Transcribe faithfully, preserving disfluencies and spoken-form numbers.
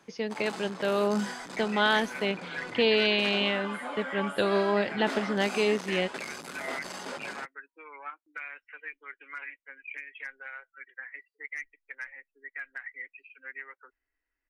decisión que de pronto tomaste, que de pronto la persona que decía